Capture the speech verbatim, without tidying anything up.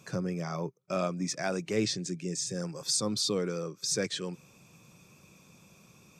coming out, um, these allegations against him of some sort of sexual